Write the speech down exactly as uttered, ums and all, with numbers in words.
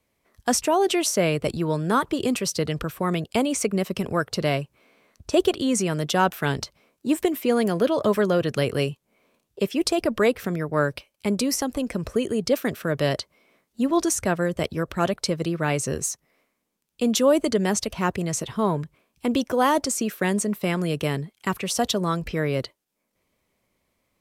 Astrologers say that you will not be interested in performing any significant work today. Take it easy on the job front. You've been feeling a little overloaded lately. If you take a break from your work and do something completely different for a bit, you will discover that your productivity rises. Enjoy the domestic happiness at home and be glad to see friends and family again after such a long period.